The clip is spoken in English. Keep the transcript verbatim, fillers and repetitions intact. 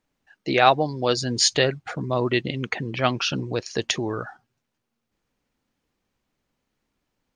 The album was instead promoted in conjunction with the tour.